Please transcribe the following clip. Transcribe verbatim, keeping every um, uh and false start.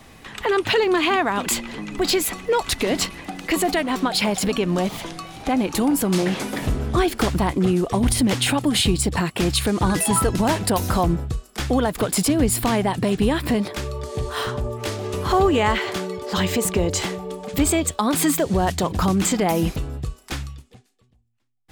And I'm pulling my hair out, which is not good, because I don't have much hair to begin with. Then it dawns on me. I've got that new Ultimate Troubleshooter package from answers that work dot com. All I've got to do is fire that baby up and... oh yeah, life is good. Visit answers that work dot com today.